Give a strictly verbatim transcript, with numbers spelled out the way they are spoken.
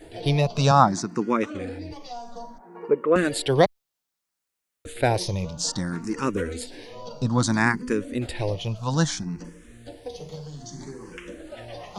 He met the eyes of the white man. The glance directly the fascinated stare of the others. It was an act of intelligent volition.